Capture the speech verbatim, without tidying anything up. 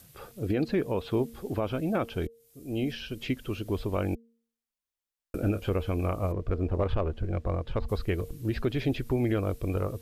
Więcej osób uważa inaczej niż ci, którzy głosowali przepraszam, na prezydenta Warszawy, czyli na pana Trzaskowskiego. Blisko dziesięć i pół miliona